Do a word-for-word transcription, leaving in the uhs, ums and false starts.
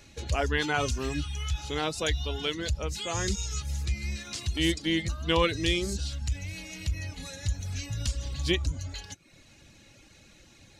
I ran out of room. So now it's like the limit of time. Do you, do you know what it means? Do,